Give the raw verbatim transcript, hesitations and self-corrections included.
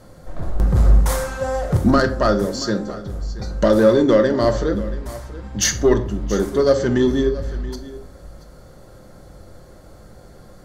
MyPadel Center, Padel Indoor em Mafra, desporto para toda a família.